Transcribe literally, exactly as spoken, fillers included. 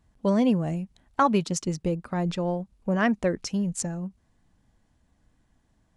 Well, anyway, I'll be just as big, cried Joel, when I'm thirteen, so.